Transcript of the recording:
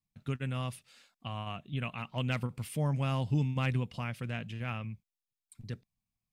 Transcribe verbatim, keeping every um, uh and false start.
good enough. Uh, you know, I, I'll never perform well. Who am I to apply for that job?